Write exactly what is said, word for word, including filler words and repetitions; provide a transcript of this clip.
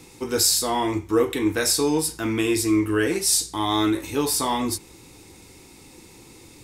with the song Broken Vessels, Amazing Grace on Hillsong's